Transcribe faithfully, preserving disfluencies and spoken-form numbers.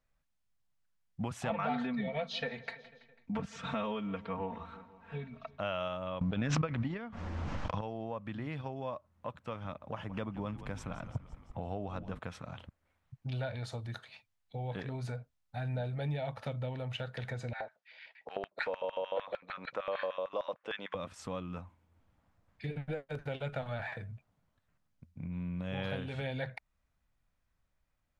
بص يا أربع معلم. اختيارات شائكة. بص هقول لك اهو. قول لي. آه بنسبة كبيرة هو بيليه هو اكتر واحد جاب جوان في كأس العالم، او هو هداف كأس العالم. لا يا صديقي، هو إيه؟ كلوزة. أن ألمانيا أكتر دولة مشاركة لكأس العالم. اوبا، ده انت لقطتني بقى في السؤال ده. كده تلاتة واحد. وخلي ماشي. بالك،